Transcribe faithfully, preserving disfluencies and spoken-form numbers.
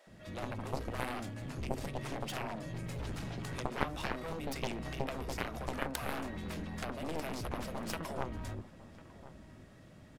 เรารู้สึกว่าอินฟินิตี้จังเห็นว่าพอเริ่มมีทีมที่เราปรึกษาคนรอบข้างแต่ไม่มีใครสนับสนุนสักคน